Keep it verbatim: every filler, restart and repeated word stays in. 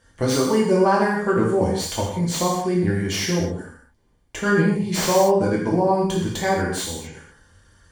Presently the latter heard a voice talking softly near his shoulder. Turning, he saw that it belonged to the tattered soldier.